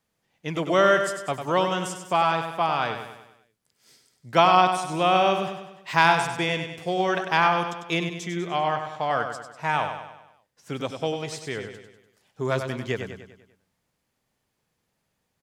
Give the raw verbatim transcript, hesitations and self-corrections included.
In the words of Romans five five, God's love has been poured out into our hearts. How? Through the Holy Spirit who has been given.